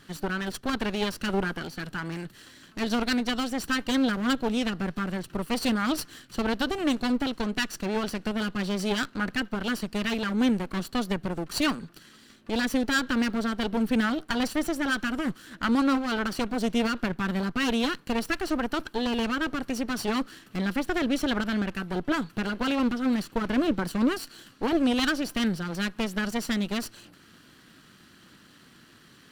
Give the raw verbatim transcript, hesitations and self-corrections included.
És durant els quatre dies que ha durat el certamen. Els organitzadors destaquen la bona acollida per part dels professionals, sobretot tenint en compte el context que viu el sector de la pagesia, marcat per la sequera i l'augment de costos de producció. I la ciutat també ha posat el punt final a les festes de la tardor, amb una valoració positiva per part de la paeria, que destaca sobretot l'elevada participació en la festa del vi celebrada al Mercat del Pla, per la qual hi van passar unes quatre mil persones o el miler d'assistents als actes d'arts escèniques